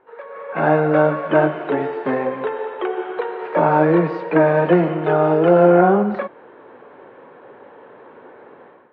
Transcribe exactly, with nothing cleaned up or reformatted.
I love everything. Fire spreading all around.